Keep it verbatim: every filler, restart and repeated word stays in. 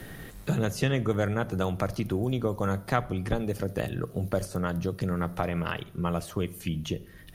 La nazione è governata da un partito unico con a capo il Grande Fratello, un personaggio che non appare mai, ma la sua effigie